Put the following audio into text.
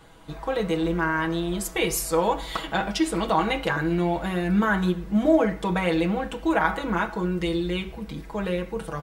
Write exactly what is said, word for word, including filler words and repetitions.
piccole delle mani. Spesso eh, ci sono donne che hanno eh, mani molto belle, molto curate, ma con delle cuticole purtroppo